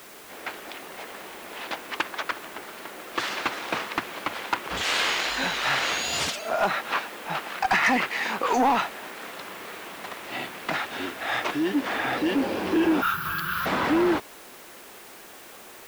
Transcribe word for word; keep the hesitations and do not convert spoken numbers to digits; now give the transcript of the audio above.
Hej, wow.